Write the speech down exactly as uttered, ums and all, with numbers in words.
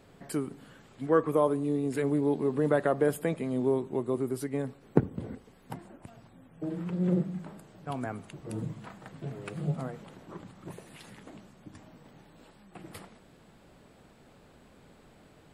to work with all the unions, and we will we'll bring back our best thinking, and we'll we'll go through this again. No, ma'am. All right.